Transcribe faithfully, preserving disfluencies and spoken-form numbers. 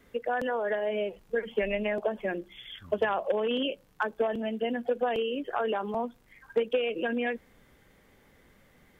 a la hora de inversión en educación. O sea, hoy, actualmente en nuestro país, hablamos de que la universidad